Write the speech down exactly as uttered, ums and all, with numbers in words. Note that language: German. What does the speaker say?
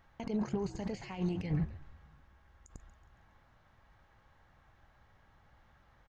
dem Kloster des Hl.